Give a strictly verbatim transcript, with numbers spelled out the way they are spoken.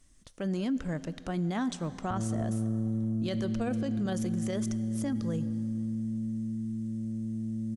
from the imperfect by natural process, yet the perfect must exist simply.